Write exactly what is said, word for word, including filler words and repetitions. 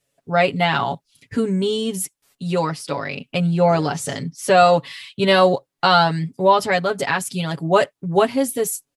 right now who needs your story and your lesson. So, you know, um, Walter, I'd love to ask you, you know, like what, what has this